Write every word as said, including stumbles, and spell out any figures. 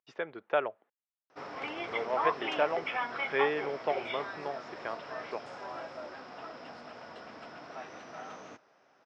système de talent. Donc en fait les talents depuis très longtemps maintenant c'était un truc genre